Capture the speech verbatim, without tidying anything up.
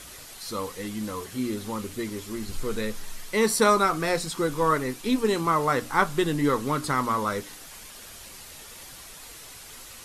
So, and you know, he is one of the biggest reasons for that. And selling out Madison Square Garden. And even in my life, I've been in New York one time in my life.